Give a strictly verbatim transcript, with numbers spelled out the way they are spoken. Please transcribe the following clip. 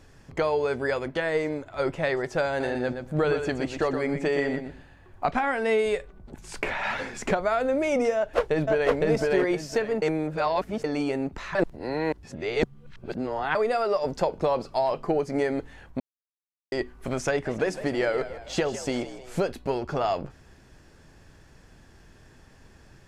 Goal every other game, okay return in a relatively struggling team. Apparently, it's come out in the media, there's been a mystery seventeen million pound. But now we know a lot of top clubs are courting him. For the sake of this video, Chelsea Football Club.